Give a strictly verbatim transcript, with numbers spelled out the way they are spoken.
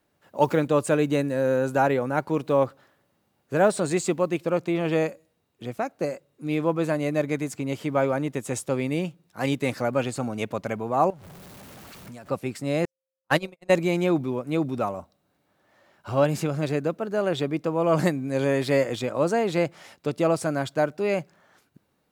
Okrem toho celý deň e, s Dáriou na kurtoch. Zrazu som zistil po tých troch týždňoch, že, že fakt mi vôbec ani energeticky nechýbajú ani tie cestoviny, ani ten chleba, že som ho nepotreboval. Nejako fixne. Ani mi energie neubudalo. Hovorím si vlastne, že do prdele, že by to bolo len, že, že, že ozaj, že to telo sa naštartuje.